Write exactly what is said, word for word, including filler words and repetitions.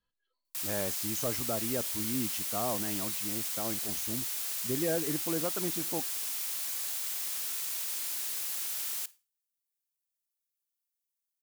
É, se isso ajudaria a Twitch e tal, né, em audiência e tal, em consumo. Ele, ele falou exatamente isso. Falou,